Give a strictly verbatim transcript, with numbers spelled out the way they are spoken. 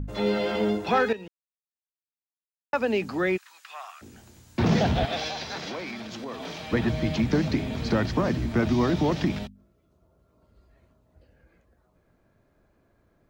Pardon me. Have any great poupon? Wayne's World. Rated P G thirteen. Starts Friday, February fourteenth.